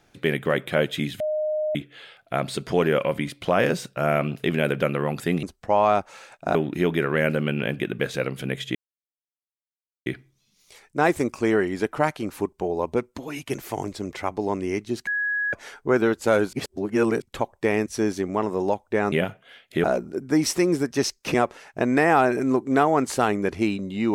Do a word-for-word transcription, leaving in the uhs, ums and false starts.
He's been a great coach. He's very um, supportive of his players, um, even though they've done the wrong thing. Prior, uh, he'll, he'll get around them and, and get the best out of them for next year. Nathan Cleary, he's a cracking footballer, but boy, he can find some trouble on the edges. Whether it's those talk dancers in one of the lockdowns, yeah, uh, these things that just come up. And now, and look, no one's saying that he knew